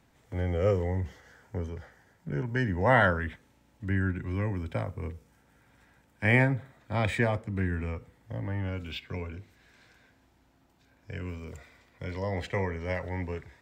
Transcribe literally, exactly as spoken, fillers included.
And then the other one was a little bitty wiry beard that was over the top of it. And I shot the beard up. I mean, I destroyed it. It was a, there's a long story to that one, but